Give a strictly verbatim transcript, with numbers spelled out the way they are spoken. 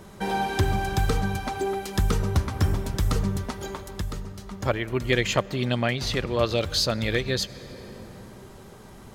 Փարիգուր երեքշաբթի ինը մայիս երկու հազար քսաներեք ես